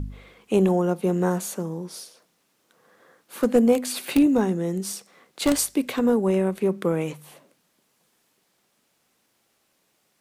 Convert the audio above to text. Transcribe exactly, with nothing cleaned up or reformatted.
in all of your muscles. For the next few moments, just become aware of your breath.